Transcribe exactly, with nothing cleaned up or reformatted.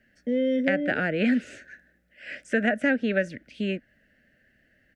mm-hmm. at the audience. So that's how he was, he